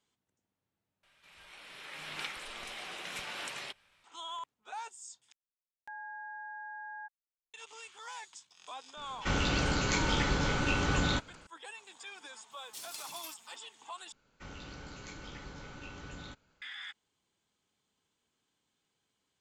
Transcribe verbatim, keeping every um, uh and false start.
Oh, that's correct, but no. I've been forgetting to do this, but as a host, I should punish.